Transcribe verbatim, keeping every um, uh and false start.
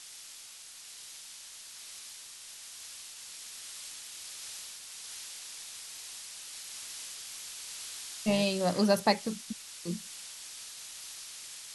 Tem os aspectos.